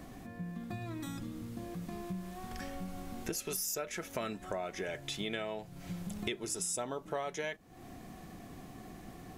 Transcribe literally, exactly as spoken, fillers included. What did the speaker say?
This was such a fun project, you know, it was a summer project.